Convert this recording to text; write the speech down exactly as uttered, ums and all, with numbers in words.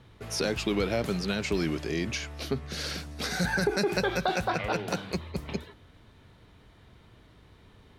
It's actually what happens naturally with age. Oh.